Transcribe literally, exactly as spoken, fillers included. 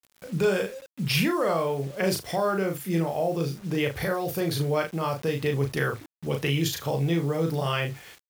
the Giro, as part of, you know, all the, the apparel things and whatnot they did with their, what they used to call New Road line,